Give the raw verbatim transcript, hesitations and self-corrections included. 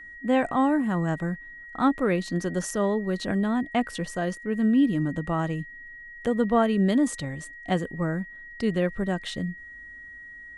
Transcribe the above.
There are, however, operations of the soul which are not exercised through the medium of the body, though the body ministers, as it were, to their production.